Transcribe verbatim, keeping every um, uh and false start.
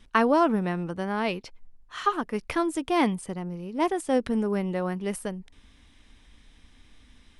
I well remember the night. Hark, it comes again, said Emily. Let us open the window and listen.